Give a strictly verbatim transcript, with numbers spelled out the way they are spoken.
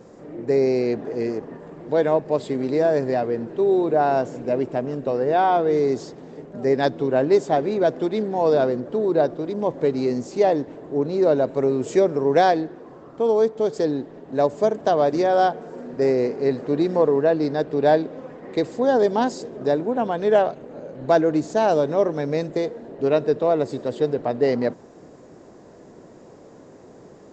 de eh, bueno, posibilidades de aventuras, de avistamiento de aves, de naturaleza viva, turismo de aventura, turismo experiencial unido a la producción rural. Todo esto es el, la oferta variada del turismo rural y natural, que fue además de alguna manera valorizado enormemente durante toda la situación de pandemia.